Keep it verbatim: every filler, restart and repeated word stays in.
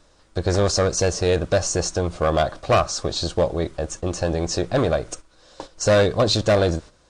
because also it says here the best system for a Mac Plus, which is what we, it's intending to emulate. So once you've downloaded